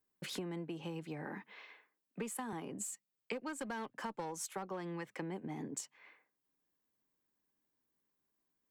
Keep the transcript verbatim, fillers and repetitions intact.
of human behavior. Besides, it was about couples struggling with commitment.